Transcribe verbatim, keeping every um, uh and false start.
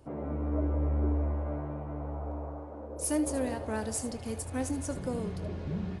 Sensory apparatus indicates presence of gold.